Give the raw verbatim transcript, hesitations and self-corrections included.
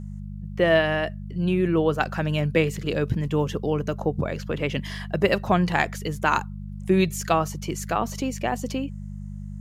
the new laws that are coming in basically open the door to all of the corporate exploitation. A bit of context is that food scarcity, scarcity, scarcity,